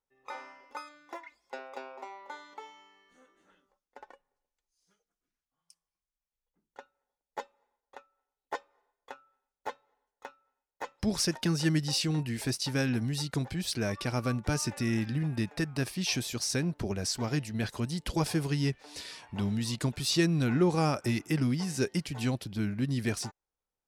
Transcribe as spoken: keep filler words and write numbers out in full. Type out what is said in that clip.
Pour cette quinzième édition du festival Musicampus, la Caravane Pass était l'une des têtes d'affiche sur scène pour la soirée du mercredi trois février. Nos musicampusiennes Laura et Héloïse, étudiantes de l'université